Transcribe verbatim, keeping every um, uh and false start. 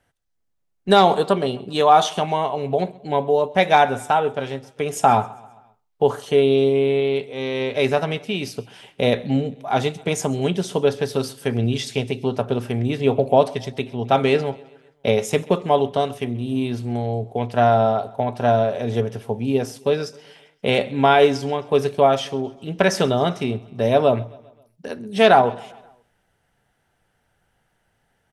Não, eu também. E eu acho que é uma, um bom, uma boa pegada, sabe, pra gente pensar. Porque é, é exatamente isso. É, mu- a gente pensa muito sobre as pessoas feministas, que a gente tem que lutar pelo feminismo, e eu concordo que a gente tem que lutar mesmo. É, sempre continuar lutando feminismo, contra, contra LGBTfobia, essas coisas. É, mas uma coisa que eu acho impressionante dela, em geral.